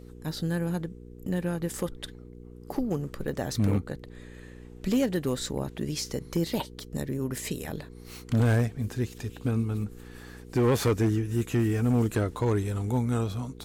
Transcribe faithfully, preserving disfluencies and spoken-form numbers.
Alltså när du hade, när du hade fått korn på det där språket, mm. blev det då så att du visste direkt när du gjorde fel? Nej, inte riktigt. Men, men det var så att det gick ju igenom olika korgenomgångar och sånt.